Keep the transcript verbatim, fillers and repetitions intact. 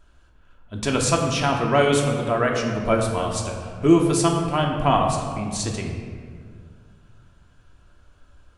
until a sudden shout arose from the direction of the postmaster, who for some time past had been sitting